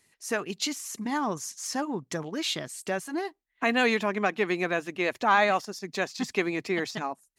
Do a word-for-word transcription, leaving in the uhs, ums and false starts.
So it just smells so delicious, doesn't it? I know you're talking about giving it as a gift. I also suggest just giving it to yourself.